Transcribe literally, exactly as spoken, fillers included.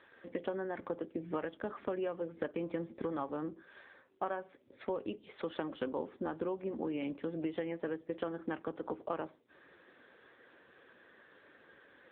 Zabezpieczone narkotyki w woreczkach foliowych z zapięciem strunowym oraz słoiki z suszem grzybów. Na drugim ujęciu zbliżenie zabezpieczonych narkotyków oraz